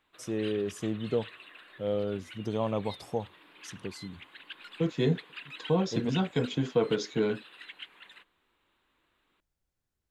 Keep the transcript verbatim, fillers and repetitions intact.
C'est c'est évident. Euh, je voudrais en avoir trois, si possible. Ok. trois, c'est Et bizarre comme chiffre parce que